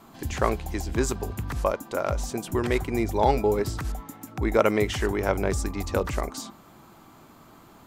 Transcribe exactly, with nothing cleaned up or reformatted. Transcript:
the trunk is visible. But uh, since we're making these long boys, we got to make sure we have nicely detailed trunks.